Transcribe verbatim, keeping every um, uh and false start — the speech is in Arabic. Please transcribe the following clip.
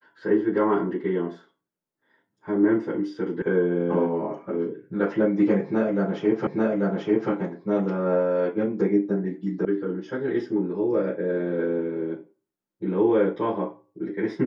صعيدي في الجامعة الأمريكية مثلا، همام في أمستردام. آه اه آه، الافلام دي كانت نقله، انا شايفها نقله انا شايفها كانت نقله جامده جدا للجيل ده. مش مش فاكر اسمه، اللي هو آه اللي هو طه، اللي كان اسمه